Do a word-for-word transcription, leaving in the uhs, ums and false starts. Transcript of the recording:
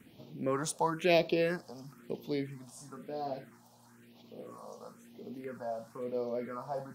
motorsport jacket, and hopefully if you can see the back. Uh, that's gonna be a bad photo. I got a hybrid